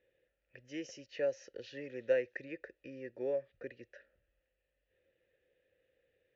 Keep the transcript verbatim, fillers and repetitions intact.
Где сейчас жили Дай Крик и его Крид?